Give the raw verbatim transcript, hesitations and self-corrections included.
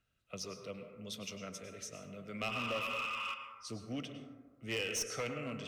Also da muss man schon ganz ehrlich sein. Ne? Wir machen das so gut wir es können und